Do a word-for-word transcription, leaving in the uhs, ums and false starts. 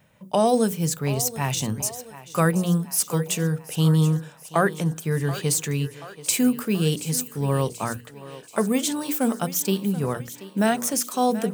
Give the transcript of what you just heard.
All of his greatest passions, gardening, sculpture, painting, art and theater history, to create his floral art. Originally from upstate New York, Max has called the